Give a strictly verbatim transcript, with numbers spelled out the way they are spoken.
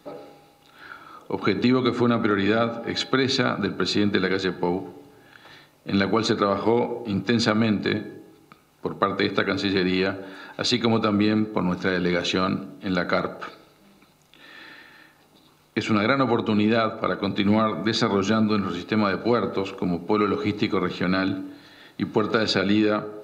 Objetivo que fue una prioridad expresa del presidente Lacalle Pou, en la cual se trabajó intensamente por parte de esta Cancillería, así como también por nuestra delegación en la C A R P. Es una gran oportunidad para continuar desarrollando nuestro sistema de puertos como polo logístico regional y puerta de salida